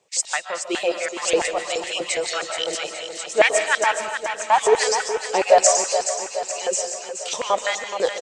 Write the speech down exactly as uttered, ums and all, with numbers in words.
Typos behavior rage when thinking too much. That's kind of, I guess, common